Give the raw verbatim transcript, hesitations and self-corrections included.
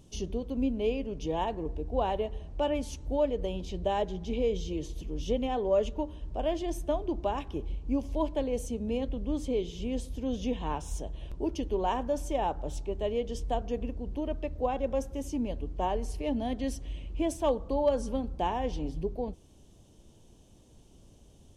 Instituto Mineiro de Agropecuária para a escolha da entidade de registro genealógico para a gestão do parque e o fortalecimento dos registros de raça. O titular da SEAPA, Secretaria de Estado de Agricultura, Pecuária e Abastecimento, Thales Fernandes, ressaltou as vantagens do controle